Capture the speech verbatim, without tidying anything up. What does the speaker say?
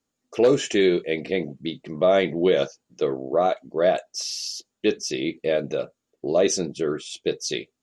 Close to and can be combined with the Rotgrat Spitze and the Leisener Spitze.